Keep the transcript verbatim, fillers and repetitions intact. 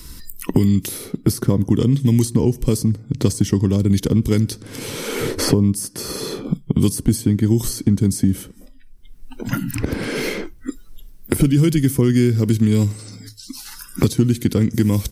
Und es kam gut an. Man muss nur aufpassen, dass die Schokolade nicht anbrennt, sonst wird es ein bisschen geruchsintensiv. Für die heutige Folge habe ich mir natürlich Gedanken gemacht